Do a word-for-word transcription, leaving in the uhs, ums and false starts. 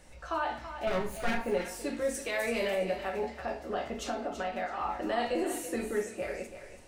caught and stuck, and it's super scary, and I end up having to cut like a chunk of my hair off, and that is super scary.